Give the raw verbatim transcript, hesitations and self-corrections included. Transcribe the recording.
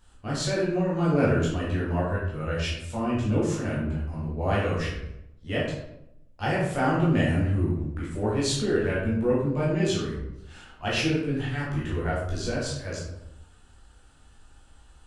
I said in one of my letters, my dear Margaret, that I should find no friend on the wide ocean. Yet I have found a man who, before his spirit had been broken by misery, I should have been happy to have possessed as